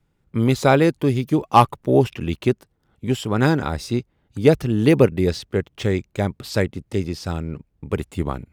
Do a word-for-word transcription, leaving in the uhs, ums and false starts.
مِثالے، تُہۍ ہیٚکِو اکھ پوسٹ لیکھِتھ یُس ونان آسہِ یتھ لیبر ڈے یَس پٮ۪ٹھ چھےٚ کیمپ سائٹہِ تیزی سان بٔرِتھ یِوان۔